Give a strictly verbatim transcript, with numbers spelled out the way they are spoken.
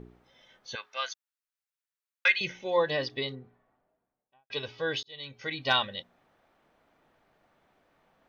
So Buzz Whitey Ford has been, after the first inning, pretty dominant.